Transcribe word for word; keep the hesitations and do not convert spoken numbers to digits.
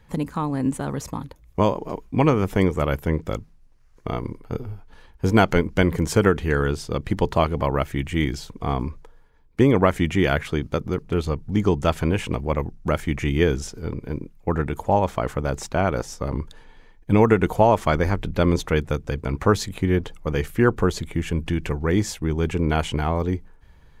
Anthony Collins uh, respond? Well, one of the things that I think that um, uh, has not been, been considered here is uh, people talk about refugees. Um, being a refugee, actually, that there, there's a legal definition of what a refugee is in, in order to qualify for that status. Um, in order to qualify, they have to demonstrate that they've been persecuted or they fear persecution due to race, religion, nationality,